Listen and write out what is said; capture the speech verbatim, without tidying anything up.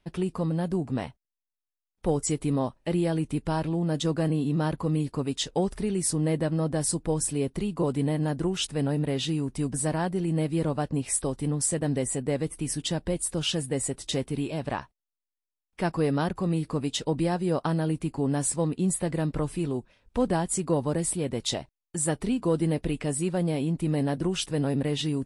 klikom na dugme. Podsjetimo, reality par Luna Đogani i Marko Miljković otkrili su nedavno da su poslije tri godine na društvenoj mreži YouTube zaradili nevjerovatnih sto sedamdeset devet tisuća petsto šezdeset četiri evra. Kako je Marko Miljković objavio analitiku na svom Instagram profilu, podaci govore sljedeće. Za tri godine prikazivanja intime na društvenoj mreži